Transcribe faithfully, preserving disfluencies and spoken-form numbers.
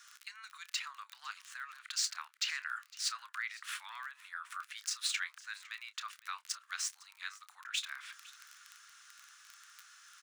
In the good town of Blythe there lived a stout tanner, celebrated far and near for feats of strength and many tough bouts at wrestling and the quarterstaff.